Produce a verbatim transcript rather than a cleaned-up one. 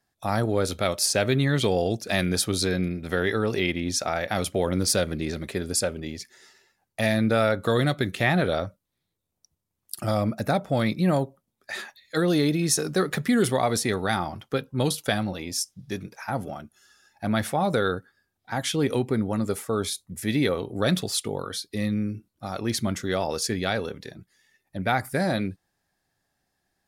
I was about seven years old, and this was in the very early eighties. I, I was born in the seventies. I'm a kid of the seventies. And uh, growing up in Canada, um, at that point, you know, early eighties, there, computers were obviously around, but most families didn't have one. And my father actually opened one of the first video rental stores in uh, at least Montreal, the city I lived in. And back then,